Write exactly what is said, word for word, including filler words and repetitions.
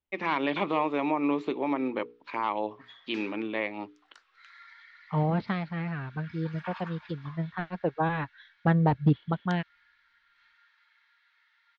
ไม่ทานเลยครับท้องแซลมอนรู้สึกว่ามันแบบคาวกลิ่นมันแรงอ๋อใช่ใช่ค่ะบางทีมันก็จะมีกลิ่นนิดนึงถ้าเกิดว่ามันแบบดิบมาก